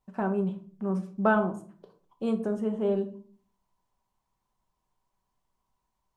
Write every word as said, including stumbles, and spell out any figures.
camine, nos vamos. Y entonces él,